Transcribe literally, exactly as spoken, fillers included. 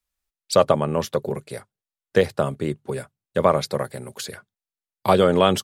Sataman nostokurkia, tehtaan piippuja ja varastorakennuksia. Ajoin Lands